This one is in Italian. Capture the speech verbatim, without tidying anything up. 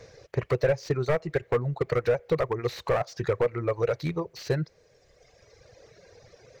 per poter essere usati per qualunque progetto, da quello scolastico a quello lavorativo, senza